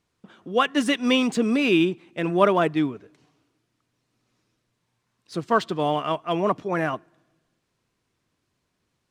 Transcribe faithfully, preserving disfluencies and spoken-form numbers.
What does it mean to me, and what do I do with it? So first of all, I, I want to point out